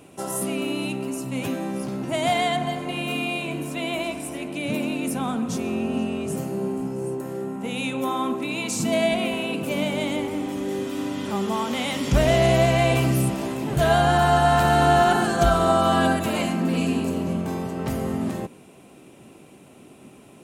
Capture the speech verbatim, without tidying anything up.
Seek his face, bend the knee and fix the gaze on Jesus. They won't be shaken. Come on and praise the